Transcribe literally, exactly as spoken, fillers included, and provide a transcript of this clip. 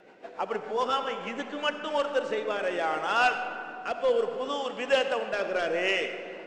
அப்படி போகாம இதுக்கு மட்டும் ஒருத்தர் செய்வாரையானால் அப்ப ஒரு புது ஒரு விதத்தை உண்டாக்குறாரு.